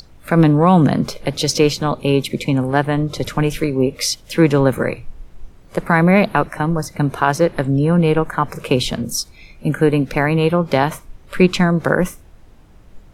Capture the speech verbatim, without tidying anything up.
from enrollment at gestational age between eleven to twenty-three weeks through delivery. The primary outcome was a composite of neonatal complications, including perinatal death, preterm birth,